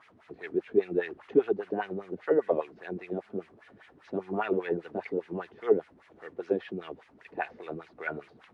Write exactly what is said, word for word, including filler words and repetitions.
between the Tuatha Dé Danann and the Firbolgs, ending up in some mile away in the Battle of Moytura for possession of the castle and its grounds.